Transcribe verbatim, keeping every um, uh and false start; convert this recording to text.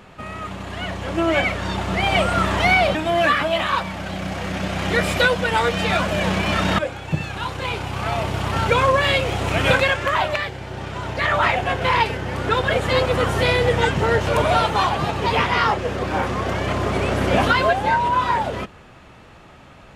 Louis! Hey! Hey! Louis! Back it up! You're stupid, aren't you? Help me! Your ring! You're gonna break it! Get away from me! Nobody's saying you can stand in my personal bubble! Get out! I was your